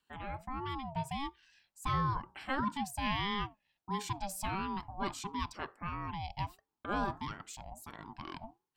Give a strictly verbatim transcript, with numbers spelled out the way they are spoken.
format and busy. So how would you say we should discern what should be a top priority if all of the options sound good?